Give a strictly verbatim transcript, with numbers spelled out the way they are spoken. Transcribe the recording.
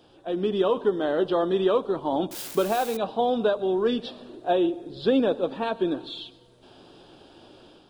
a mediocre marriage or a mediocre home, but having a home that will reach a zenith of happiness.